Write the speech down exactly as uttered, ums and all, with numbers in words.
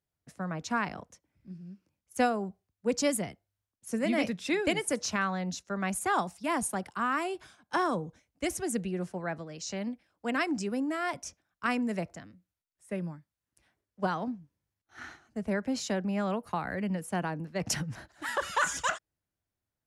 for my child. Mm-hmm. So which is it? So then, you get I, to choose. Then it's a challenge for myself. Yes. Like I, oh, this was a beautiful revelation. When I'm doing that, I'm the victim. Say more. Well, the therapist showed me a little card and it said I'm the victim.